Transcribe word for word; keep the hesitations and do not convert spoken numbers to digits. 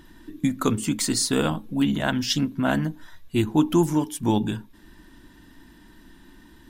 eut comme successeurs William Shinkman et Otto Wurzburg.